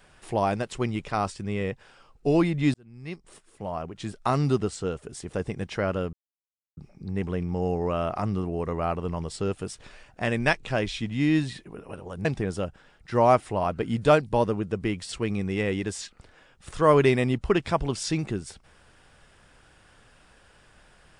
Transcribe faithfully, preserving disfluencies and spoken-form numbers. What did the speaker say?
fly, and that's when you cast in the air. Or you'd use a nymph fly, which is under the surface, if they think the trout are nibbling more uh, under the water rather than on the surface. And in that case, you'd use, well, the same thing as a dry fly, but you don't bother with the big swing in the air. You just throw it in and you put a couple of sinkers